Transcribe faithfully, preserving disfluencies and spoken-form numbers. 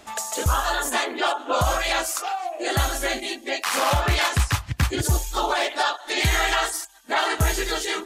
To marvelous and you're glorious. Your love is making victorious. You took away the fear in us. Now we praise you 'cause you